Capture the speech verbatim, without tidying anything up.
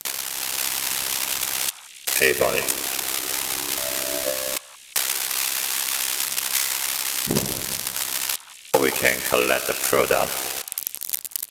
Hey, buddy. We can collect the product.